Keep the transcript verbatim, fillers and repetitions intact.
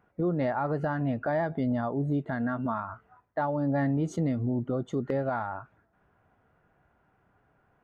မြို့နယ်အားကစားနှင့်ကာယပညာဦးစီးဌာနမှတာဝန်ခံနည်းစနစ်မှုဒေါ်ချိုတဲက